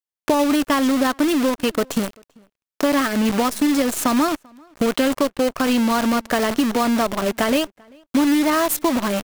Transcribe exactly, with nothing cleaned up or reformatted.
पौडीका लुगा पनि बोकेको थिएँ। तर हामी बसुन्जेलसम्म होटलको पोखरी मर्मतका लागि बन्द भएकाले म निराश पो भएँ।